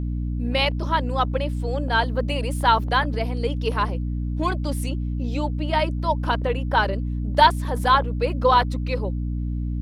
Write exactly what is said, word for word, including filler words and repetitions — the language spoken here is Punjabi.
ਮੈਂ ਤੁਹਾਨੂੰ ਆਪਣੇ ਫੋਨ ਨਾਲ ਵਧੇਰੇ ਸਾਵਧਾਨ ਰਹਿਣ ਲਈ ਕਿਹਾ ਹੈ। ਹੁਣ ਤੁਸੀਂ ਯੂ ਪੀ ਆਈ ਧੋਖਾਧੜੀ ਕਾਰਨ ਦਸ ਹਜ਼ਾਰ ਰੁਪਏ, ਗੁਆ ਚੁੱਕੇ ਹੋ।